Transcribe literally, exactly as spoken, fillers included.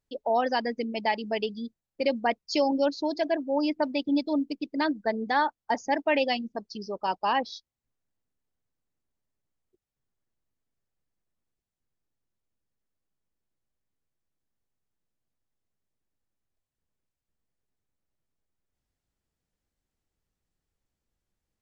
की और ज्यादा जिम्मेदारी बढ़ेगी, तेरे बच्चे होंगे, और सोच अगर वो ये सब देखेंगे तो उनपे कितना गंदा असर पड़ेगा इन सब चीजों का, आकाश।